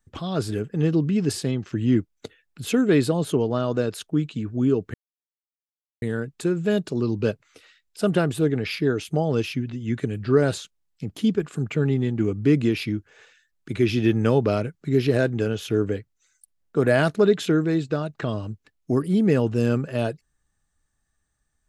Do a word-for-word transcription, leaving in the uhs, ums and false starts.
positive, and it'll be the same for you. But surveys also allow that squeaky wheel parent to vent a little bit. Sometimes they're going to share a small issue that you can address and keep it from turning into a big issue because you didn't know about it, because you hadn't done a survey. Go to athletic surveys dot com or email them at